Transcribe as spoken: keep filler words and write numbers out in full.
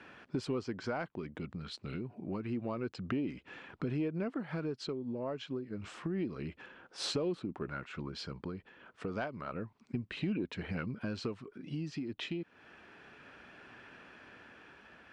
This was exactly, goodness knew, what he wanted to be, but he had never had it so largely and freely, so supernaturally simply, for that matter, imputed to him as of easy achievement.